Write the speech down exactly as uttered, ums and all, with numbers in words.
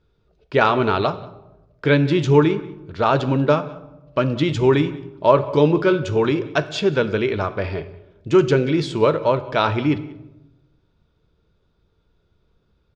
کیامنالا، کرنجی جھوڑی، راجمنڈا، پنجی جھوڑی اور کومکل جھوڑی اچھے دلدلی علاقے ہیں جو جنگلی سؤر اور کاہلی